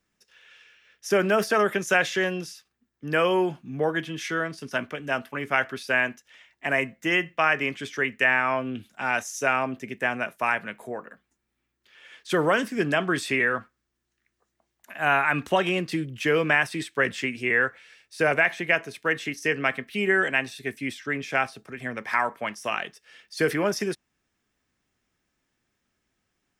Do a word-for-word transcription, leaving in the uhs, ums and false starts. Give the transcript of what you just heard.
So no seller concessions, no mortgage insurance since I'm putting down twenty-five percent. And I did buy the interest rate down uh, some to get down to that five and a quarter. So running through the numbers here, uh, I'm plugging into Joe Massey's spreadsheet here. So I've actually got the spreadsheet saved in my computer, and I just took a few screenshots to put it here in the PowerPoint slides. So if you want to see this